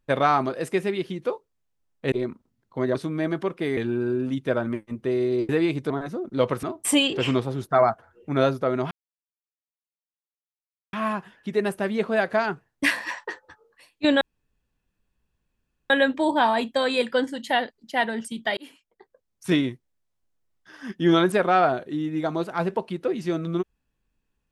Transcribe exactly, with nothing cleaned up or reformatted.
cerrábamos. Es que ese viejito, eh, como llamamos un meme porque él literalmente, ese viejito, ¿no? Eso, lo personó. Sí, Entonces uno se asustaba, uno se asustaba y uno, ah, quiten a este viejo de acá. y uno lo empujaba y todo, y él con su cha- charolcita ahí. Sí, y uno lo encerraba. Y digamos, hace poquito hicieron un